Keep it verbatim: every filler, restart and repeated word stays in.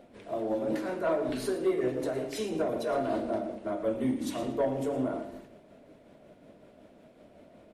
啊，我们看到以色列人在进到迦南那那个旅程当中呢，